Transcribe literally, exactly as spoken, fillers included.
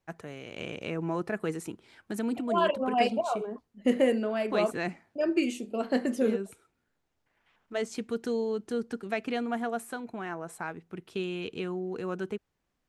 Exato, é, é é uma outra coisa, assim. Mas é muito Claro, bonito não porque a é igual, gente. né? Não é igual, Pois é, é um bicho, claro. isso. Mas, tipo, tu, tu, tu vai criando uma relação com ela, sabe? Porque eu, eu adotei.